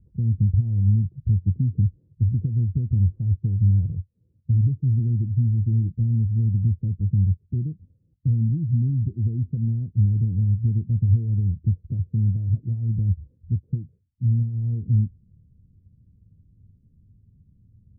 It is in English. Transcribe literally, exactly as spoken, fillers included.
strength and power to meet the persecution, is because it was built on a fivefold model. And this was the way that Jesus laid it down, this is the way the disciples understood it. And we've moved away from that, and I don't want to get it. That's a whole other discussion about how, why the, the church now in